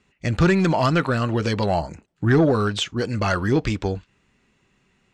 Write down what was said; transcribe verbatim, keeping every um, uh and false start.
and putting them on the ground where they belong. Real words written by real people